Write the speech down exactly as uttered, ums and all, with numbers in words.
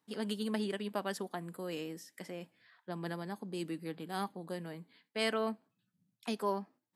magiging mahirap yung papasukan ko eh. Kasi, alam mo naman ako, baby girl nila ako, ganun. Pero, ay ko,